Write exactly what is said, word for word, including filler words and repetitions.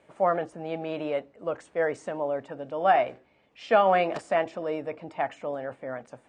performance in the immediate looks very similar to the delayed, showing essentially the contextual interference effect.